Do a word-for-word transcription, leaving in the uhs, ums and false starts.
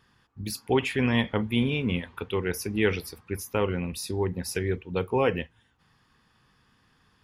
Беспочвенные обвинения, которые содержатся в представленном сегодня Совету докладе,